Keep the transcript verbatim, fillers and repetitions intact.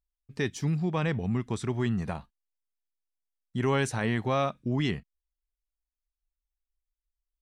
대 중후반에 머물 것으로 보입니다. 일월 사일과 오일